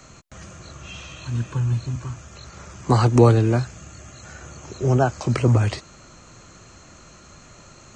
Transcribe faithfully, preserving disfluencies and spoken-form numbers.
Ani पण mahal bola lah. Ona aku berbalik.